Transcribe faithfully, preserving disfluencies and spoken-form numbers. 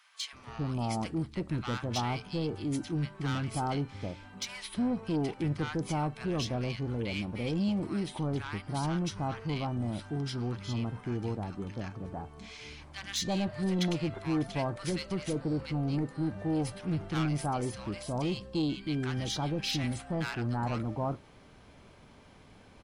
ćemo istaknuti pevače i instrumentaliste koje su interpretaciju obeležile jedno vreme i koje su trajno sačuvane u zvučnom arhivu Radio Beograda. Današnji muzički portret posvetili smo umetniku, instrumentalisti, solisti i nekadašnjem šefu Narodnog orkestra